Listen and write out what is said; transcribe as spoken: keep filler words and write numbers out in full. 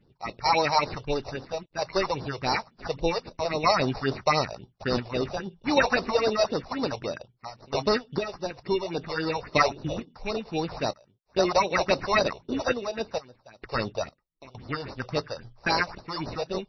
A powerhouse support system that triggers your back, supports, and aligns your spine. Translation, you wake up feeling like a human again. Number, does that cooling material fight heat twenty-four seven. So you don't wake up sweating, even when the thermostat cranks up. Here's the kicker. Fast free shipping